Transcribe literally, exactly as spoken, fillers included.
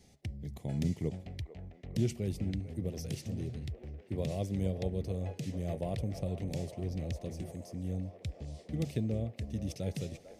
Willkommen im Club. Wir sprechen über das echte Leben. Über Rasenmäherroboter, die mehr Erwartungshaltung auslösen, als dass sie funktionieren. Über Kinder, die dich gleichzeitig